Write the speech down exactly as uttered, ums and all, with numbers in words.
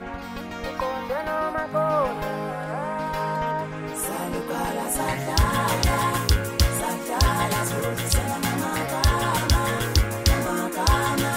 Sadala, sadala, sadala,